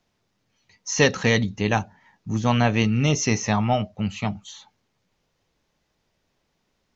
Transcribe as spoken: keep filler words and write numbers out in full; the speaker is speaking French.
Cette réalité-là, vous en avez nécessairement conscience.